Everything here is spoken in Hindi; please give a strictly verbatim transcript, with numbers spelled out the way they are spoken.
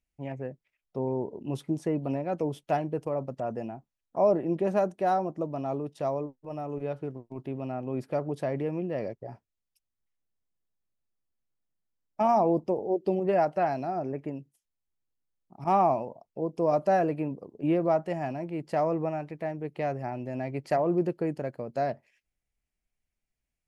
यहाँ से, तो मुश्किल से ही बनेगा, तो उस टाइम पे थोड़ा बता देना। और इनके साथ क्या मतलब बना लूँ, चावल बना लूँ या फिर रोटी बना लूँ, इसका कुछ आइडिया मिल जाएगा क्या? हाँ वो तो वो तो मुझे आता है ना, लेकिन हाँ वो तो आता है, लेकिन ये बातें हैं ना कि चावल बनाते टाइम पे क्या ध्यान देना है, कि चावल भी तो कई तरह का होता है।